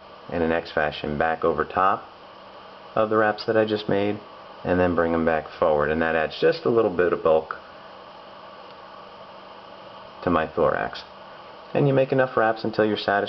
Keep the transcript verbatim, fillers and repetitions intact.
and an X fashion back over top of the wraps that I just made, and then bring them back forward, and that adds just a little bit of bulk to my thorax. And you make enough wraps until you're satisfied